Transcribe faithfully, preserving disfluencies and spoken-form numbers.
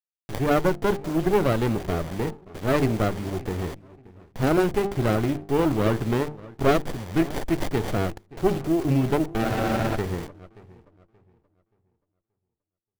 زیادہ تر کودنے والے مقابلے غیر امدادی ہوتے ہیں، حالانکہ کھلاڑی پول والٹ میں پراپت بٹ پچ کے ساتھ خود کو عموداً آگے بڑھاتے ہیں۔